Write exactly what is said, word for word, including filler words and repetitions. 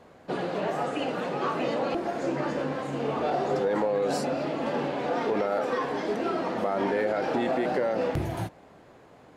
Tenemos una bandeja típica.